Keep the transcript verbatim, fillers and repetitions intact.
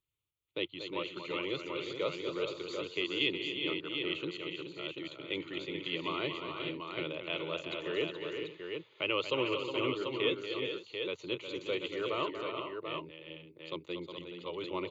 Thank you so much for joining us to discuss the risk of C K D in younger patients uh, due to increasing B M I and kind of that adolescence period. I know as someone with younger kids, that's an interesting site to hear about and something you always want to